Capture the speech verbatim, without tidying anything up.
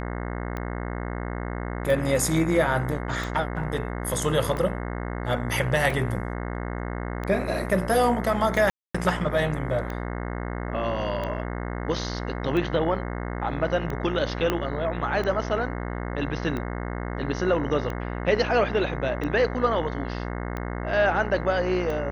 كان يا سيدي عندنا حبة فاصوليا خضراء، أنا بحبها جدا. كان اكلتها وكان معاها كده حتة لحمة بقى من امبارح. اه، بص الطبيخ دون عامة بكل اشكاله وانواعه، ما عدا مثلا البسلة البسلة والجزر، هي دي الحاجة الوحيدة اللي احبها، الباقي كله انا ما بطوش. آه عندك بقى ايه،